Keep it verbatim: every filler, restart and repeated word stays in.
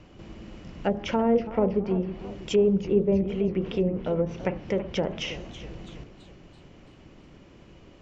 A child prodigy, James eventually became a respected judge.